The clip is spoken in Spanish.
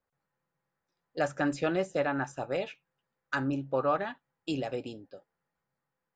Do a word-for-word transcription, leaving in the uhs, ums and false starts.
Las canciones eran a saber: A mil por hora y Laberinto.